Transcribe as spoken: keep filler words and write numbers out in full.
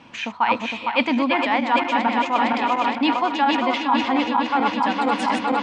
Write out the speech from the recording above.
হয়। এতে ডুবে যায় যাত্রী বাহী নিখোঁজ জাহাজের সন্ধানে উদ্ধার অভিযান চলছে।